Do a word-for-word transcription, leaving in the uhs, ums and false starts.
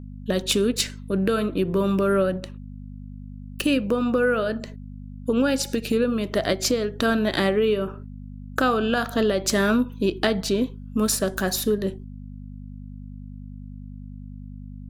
Lachuch odony i Bombo Road. Ki Bombo Road, ung'wech pi kilomita achiel tone ariyo, ka ulaka lacham i Haji Musa Kasule.